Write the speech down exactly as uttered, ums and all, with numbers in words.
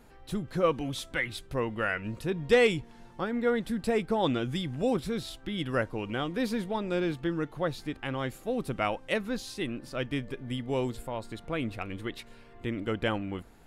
to Kerbal Space Program. Today, I'm going to take on the water speed record. Now, this is one that has been requested and I've thought about ever since I did the World's Fastest Plane Challenge, which didn't go down with